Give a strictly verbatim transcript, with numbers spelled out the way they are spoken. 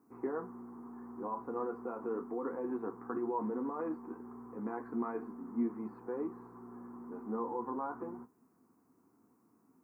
Here, you also notice that their border edges are pretty well minimized. It maximizes the U V space. There's no overlapping.